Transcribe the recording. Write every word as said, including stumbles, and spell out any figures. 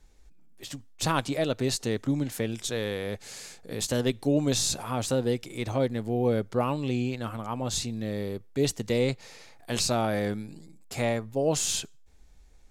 Hvis du tager de allerbedste, Blumenfeldt, øh, øh, stadigvæk Gomes har stadigvæk et højt niveau, øh, Brownlee, når han rammer sine øh, bedste dage. Altså, øh, kan vores